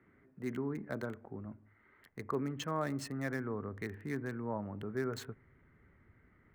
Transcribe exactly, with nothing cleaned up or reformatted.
di lui ad alcuno, e cominciò a insegnare loro che il Figlio dell'uomo doveva soffrire